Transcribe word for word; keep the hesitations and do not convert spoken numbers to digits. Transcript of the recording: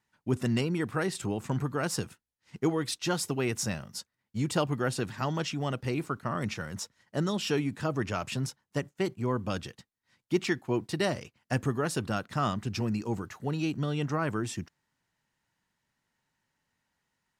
with the Name Your Price tool from Progressive. It works just the way it sounds. You tell Progressive how much you want to pay for car insurance, and they'll show you coverage options that fit your budget. Get your quote today at Progressive dot com to join the over twenty-eight million drivers who